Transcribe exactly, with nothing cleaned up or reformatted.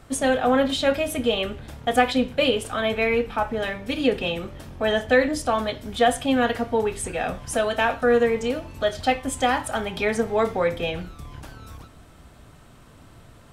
episode, I wanted to showcase a game that's actually based on a very popular video game where the third installment just came out a couple weeks ago. So without further ado, let's check the stats on the Gears of War board game.